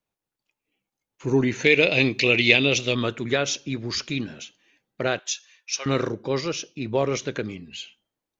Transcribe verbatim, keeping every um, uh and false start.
Prolifera en clarianes de matollars i bosquines, prats, zones rocoses i vores de camins.